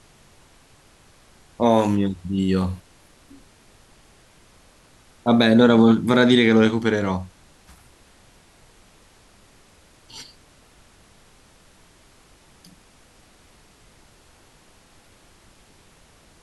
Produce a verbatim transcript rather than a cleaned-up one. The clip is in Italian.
Oh mio Dio. Vabbè, allora vol- vorrà dire che lo recupererò.